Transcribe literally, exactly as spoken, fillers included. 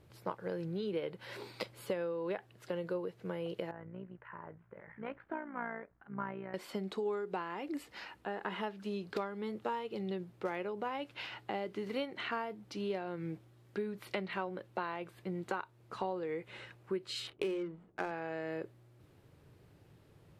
it's not really needed. So yeah, it's gonna go with my uh, navy pads there. Next are my, my uh, Centaur bags. Uh, I have the garment bag and the bridal bag. Uh, they didn't have the um, boots and helmet bags in that color, which is uh,